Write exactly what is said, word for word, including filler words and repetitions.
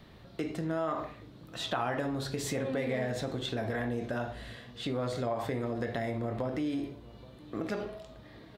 इतना स्टारडम उसके सिर पे गया ऐसा कुछ लग रहा नहीं था. She was laughing all the time और बहुत ही मतलब